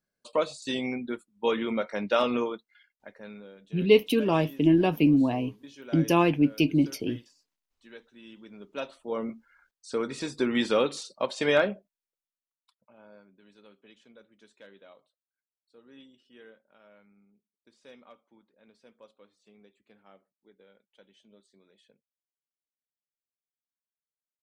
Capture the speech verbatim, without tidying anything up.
processing the volume, I can download, I can... Uh, you lived your life in a loving way and died with dignity. Directly within the platform. So this is the results of SimAI, uh, the result of the prediction that we just carried out. So really here, um, the same output and the same post-processing that you can have with a traditional simulation.